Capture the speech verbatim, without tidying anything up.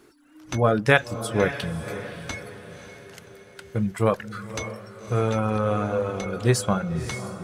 While that is working, can drop uh, this one.